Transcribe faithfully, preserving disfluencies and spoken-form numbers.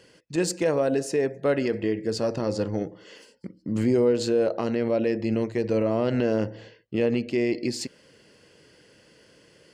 जिसके हवाले से बड़ी अपडेट के साथ हाज़िर हूँ। व्यूअर्स, आने वाले दिनों के दौरान यानी कि इस